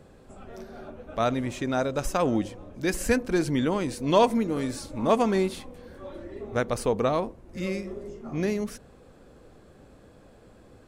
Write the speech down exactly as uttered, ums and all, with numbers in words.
para investir na área da saúde. Desses cento e treze milhões, nove milhões novamente vai para Sobral e nenhum